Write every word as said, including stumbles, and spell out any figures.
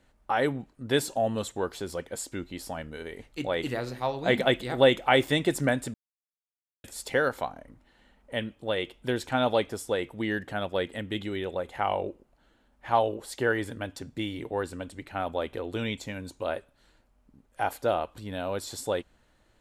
I this almost works as like a spooky slime movie. It, like it has a Halloween. Like like, yeah. like I think it's meant to be. It's terrifying, and like there's kind of like this like weird kind of like ambiguity of like how how scary is it meant to be, or is it meant to be kind of like a Looney Tunes but effed up? You know, it's just like